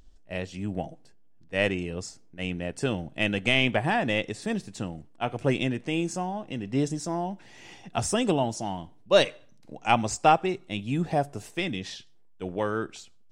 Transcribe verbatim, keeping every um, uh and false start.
As You Want. That is, name that tune. And the game behind that is Finish the Tune. I can play any theme song, any Disney song, a sing-along song. But I'm going to stop it, and you have to finish the words